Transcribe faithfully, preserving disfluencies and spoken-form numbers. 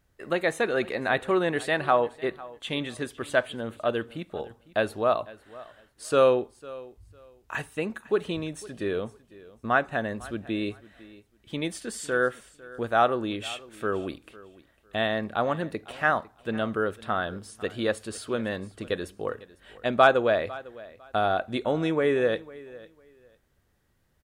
like I said, like, and I totally understand how it changes his perception of other people as well. So I think what he needs to do, my penance would be, he needs to surf without a leash for a week. And I want him to count the number of times that he has to swim in to get his board. And by the way, uh, the only way that